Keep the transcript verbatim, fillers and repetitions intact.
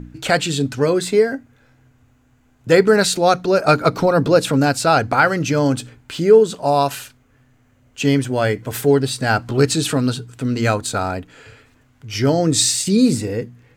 catches and throws here. They bring a slot blitz, a, a corner blitz from that side. Byron Jones peels off James White before the snap, blitzes from the from the outside. Jones sees it,